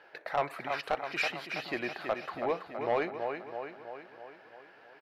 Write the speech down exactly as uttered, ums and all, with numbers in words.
kam für die stadtgeschichtliche Literatur neu